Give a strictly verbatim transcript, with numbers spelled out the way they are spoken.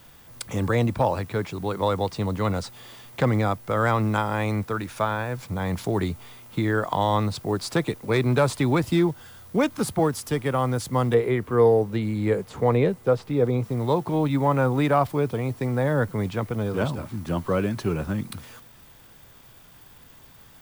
And Brandy Paul, head coach of the Beloit volleyball team, will join us coming up around nine thirty-five, nine forty here on the Sports Ticket. Wade and Dusty with you with the Sports Ticket on this Monday, April the twentieth. Dusty, have anything local you want to lead off with or anything there, or can we jump into the other yeah, stuff? Jump right into it, I think.